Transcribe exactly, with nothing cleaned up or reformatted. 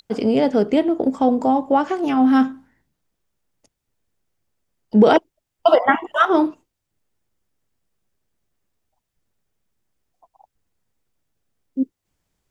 Chị nghĩ là thời tiết nó cũng không có quá khác nhau ha. Bữa có bị nắng quá không?